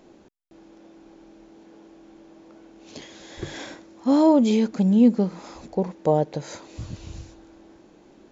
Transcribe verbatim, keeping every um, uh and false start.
аудиокнига курпатов